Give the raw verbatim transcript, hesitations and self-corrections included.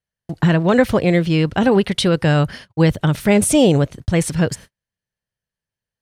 had a wonderful interview about a week or two ago with uh, Francine with Place of Hope.